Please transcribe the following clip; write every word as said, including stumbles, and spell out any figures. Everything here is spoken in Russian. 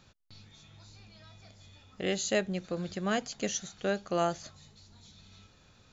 решебник по математике шестой класс